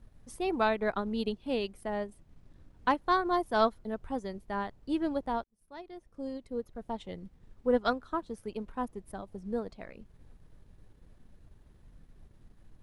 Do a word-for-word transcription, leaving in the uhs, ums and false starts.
The same writer on meeting Haig says, I found myself in a presence that, even without the slightest clue to its profession, would have unconsciously impressed itself as military.